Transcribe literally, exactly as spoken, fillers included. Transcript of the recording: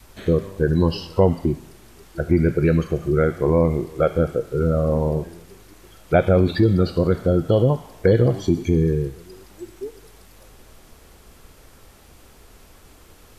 tenemos config. Aquí le podríamos configurar el color, la, tra la, la traducción no es correcta del todo, pero sí que